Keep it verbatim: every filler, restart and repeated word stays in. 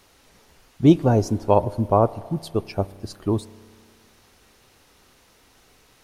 Wegweisend war offenbar die Gutswirtschaft des Klosters.